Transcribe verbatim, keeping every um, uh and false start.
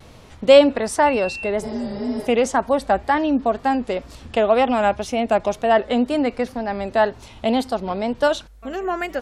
de empresarios que desde hacer esa apuesta tan importante que el gobierno de la presidenta Cospedal entiende que es fundamental en estos momentos. Unos momentos